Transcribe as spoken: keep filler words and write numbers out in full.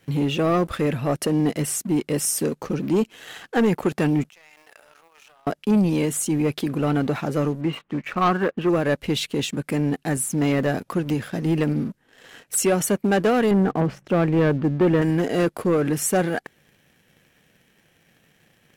هجاب خیر هاتن اس بی اس کردی امی کورتن روژا اینی سیویکی گلان دو هزار و بیست و چار جوار پیشکش بکن از میده کردی خلیلم سیاست مدارن استرالیا دلن کل سر